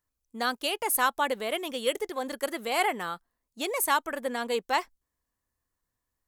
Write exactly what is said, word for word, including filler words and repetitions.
நான் கேட்ட சாப்பாடு வேற, நீங்க எடுத்துட்டு வந்திருக்கிறது வேறண்ணா. என்ன சாப்பிடுறது நாங்க இப்ப?